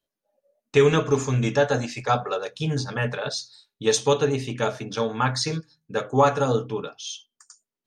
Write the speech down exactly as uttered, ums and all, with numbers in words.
Té una profunditat edificable de quinze metres i es pot edificar fins a un màxim de quatre altures.